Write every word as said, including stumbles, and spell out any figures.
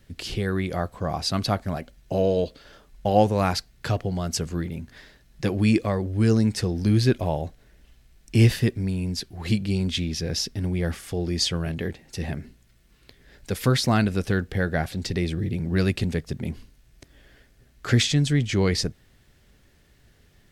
carry our cross. I'm talking like all, all the last couple months of reading, that we are willing to lose it all if it means we gain Jesus and we are fully surrendered to him. The first line of the third paragraph in today's reading really convicted me. Christians rejoice at